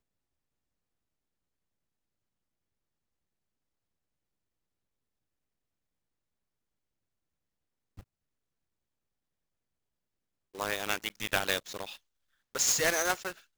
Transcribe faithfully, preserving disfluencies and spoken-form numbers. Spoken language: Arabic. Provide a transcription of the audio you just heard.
والله انا دي جديدة عليا بصراحة. بس يعني انا ف...